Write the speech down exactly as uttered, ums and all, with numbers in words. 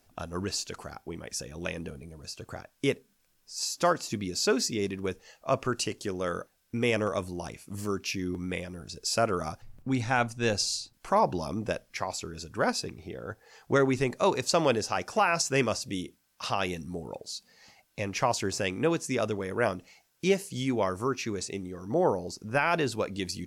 an aristocrat, we might say a landowning aristocrat. It starts to be associated with a particular manner of life, virtue, manners, et cetera. We have this problem that Chaucer is addressing here, where we think, oh, if someone is high class, they must be high in morals. And Chaucer is saying, no, it's the other way around. If you are virtuous in your morals, that is what gives you